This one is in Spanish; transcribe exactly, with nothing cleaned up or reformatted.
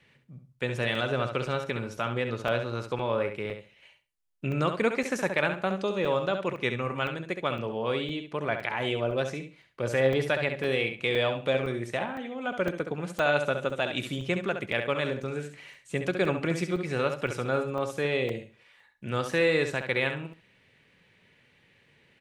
pensarían las demás personas que nos están viendo, ¿sabes? O sea, es como de que no creo que se sacaran tanto de onda porque normalmente cuando voy por la calle o algo así, pues he visto a gente de que ve a un perro y dice, ay, hola perrito, ¿cómo estás? Tal, tal, tal, y fingen platicar con él. Entonces, siento que en un principio quizás las personas no se, no se sacarían